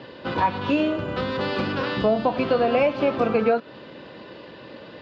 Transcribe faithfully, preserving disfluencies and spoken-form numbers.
aquí con un poquito de leche porque yo